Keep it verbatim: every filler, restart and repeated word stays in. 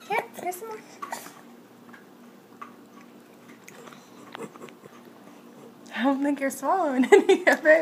Here, there's some more. I don't think you're swallowing any of it.